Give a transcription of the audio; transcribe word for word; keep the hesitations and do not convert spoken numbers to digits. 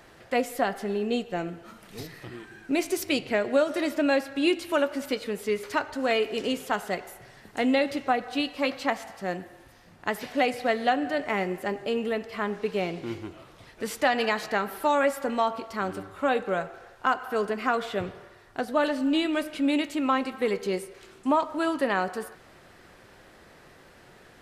They certainly need them. Mr Speaker, Wilden is the most beautiful of constituencies tucked away in East Sussex and noted by G K Chesterton as the place where London ends and England can begin. Mm-hmm. The stunning Ashdown Forest, the market towns of Crowborough, Uckfield and Helsham, as well as numerous community-minded villages, mark Wilden out as